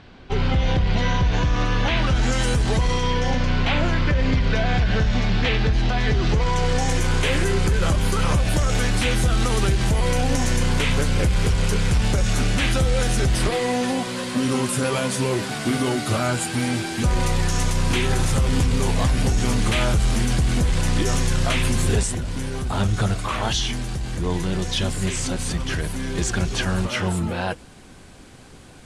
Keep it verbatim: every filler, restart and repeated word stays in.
We gon' tell us slow, we gon' glide speed. Yeah, how you know I'm gon' glide speed. Yeah, I can listen. I'm gonna crush you. Your little Japanese sightseeing trip is gonna turn dramatic.